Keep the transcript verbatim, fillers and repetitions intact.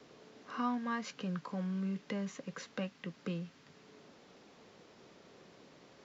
How much can commuters expect to pay?